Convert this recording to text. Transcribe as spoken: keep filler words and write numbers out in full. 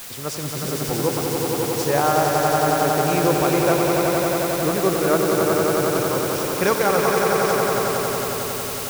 Es una sensación de que Europa se ha detenido, palita. Lo único que creo que era la